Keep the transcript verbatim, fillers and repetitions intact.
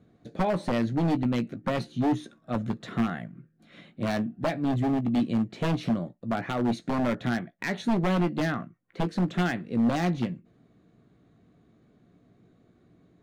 Paul says we need to make the best use of the time. And that means we need to be intentional about how we spend our time. Actually write it down. Take some time. Imagine